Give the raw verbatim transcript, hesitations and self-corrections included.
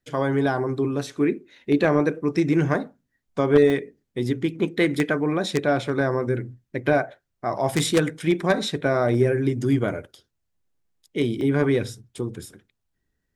সবাই মিলে আনন্দ উল্লাস করি। এটা আমাদের প্রতিদিন হয়। তবে এই যে পিকনিক টাইপ যেটা বললা, সেটা আসলে আমাদের একটা অফিসিয়াল ট্রিপ হয়, সেটা ইয়ারলি দুইবার আর কি। এই এইভাবেই আছে, চলতেছে।